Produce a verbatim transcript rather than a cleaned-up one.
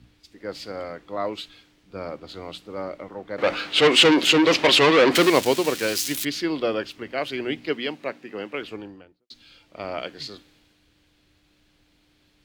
Estigues uh, claus de, de la nostra Roqueta. Són, són, són dues persones, hem fet una foto perquè és difícil d'explicar, o sigui, no hi cabien pràcticament perquè són immenses. Uh, aquestes